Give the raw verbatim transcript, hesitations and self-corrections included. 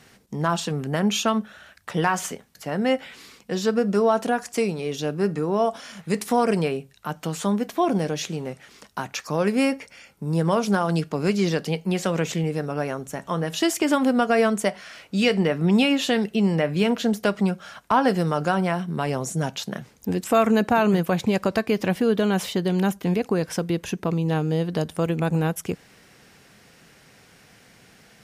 naszym wnętrzom klasy. Chcemy, żeby było atrakcyjniej, żeby było wytworniej, a to są wytworne rośliny. Aczkolwiek nie można o nich powiedzieć, że to nie są rośliny wymagające. One wszystkie są wymagające, jedne w mniejszym, inne w większym stopniu, ale wymagania mają znaczne. Wytworne palmy właśnie jako takie trafiły do nas w siedemnastym wieku, jak sobie przypominamy, w Datwory magnackie.